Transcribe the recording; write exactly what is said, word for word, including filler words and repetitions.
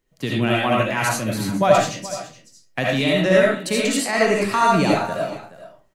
did when I wanted to ask them some questions. At the end there, Tay just added a caveat, though.